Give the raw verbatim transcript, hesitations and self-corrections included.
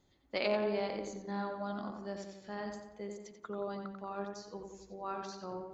The area is now one of the fastest growing parts of Warsaw.